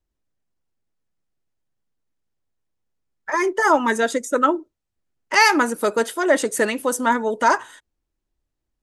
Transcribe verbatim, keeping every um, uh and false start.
É, então, mas eu achei que você não. É, mas foi o que eu te falei, achei que você nem fosse mais voltar.